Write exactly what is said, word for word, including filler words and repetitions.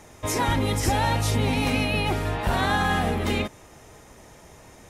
Time you touch me.